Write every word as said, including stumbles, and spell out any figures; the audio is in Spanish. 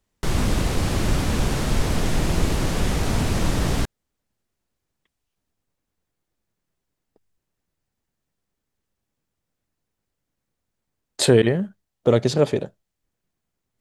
Sí, pero ¿a qué se refiere?